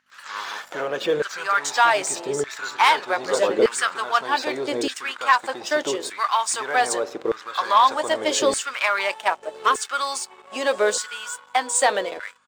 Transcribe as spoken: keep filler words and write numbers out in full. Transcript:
The Archdiocese and representatives of the one hundred fifty-three Catholic churches were also present, along with officials from area Catholic hospitals, universities, and seminaries.